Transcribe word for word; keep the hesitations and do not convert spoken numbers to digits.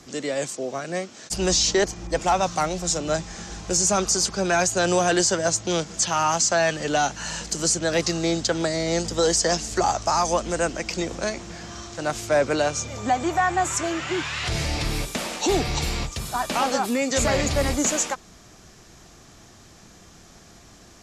Det der i forvejen, ikke? Sådan med shit, jeg plejer at være bange for sådan noget. Men så samtidig så kan jeg mærke sådan, at nu har jeg lyst til at være sådan Tarzan, eller du ved, sådan en rigtig ninja man. Du ved, så jeg fløj bare rundt med den der kniv, ikke? Den er fabulous. Lad lige være med at svinge den. Huh! Nej, nej, ninja man. Seriøst, den er lige så skarp.